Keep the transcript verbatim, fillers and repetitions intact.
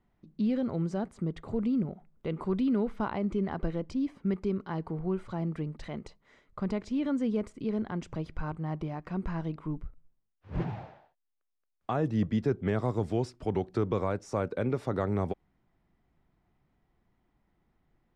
ihren Umsatz mit Crodino. Denn Crodino vereint den Aperitif mit dem alkoholfreien Drinktrend. Kontaktieren Sie jetzt Ihren Ansprechpartner der Campari Group. Aldi bietet mehrere Wurstprodukte bereits seit Ende vergangener Woche.